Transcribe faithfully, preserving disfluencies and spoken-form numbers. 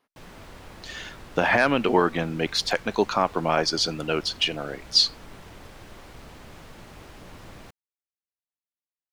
The Hammond organ makes technical compromises in the notes it generates.